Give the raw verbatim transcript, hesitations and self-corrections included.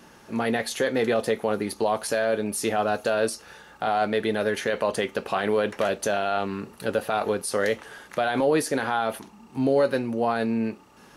my next trip, maybe I'll take one of these blocks out and see how that does. Uh, maybe another trip I'll take the pine wood, but um, the fat wood, sorry. But I'm always going to have more than one